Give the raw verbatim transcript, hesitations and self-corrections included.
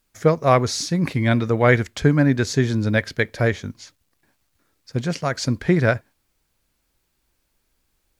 I felt I was sinking under the weight of too many decisions and expectations. So just like Saint Peter,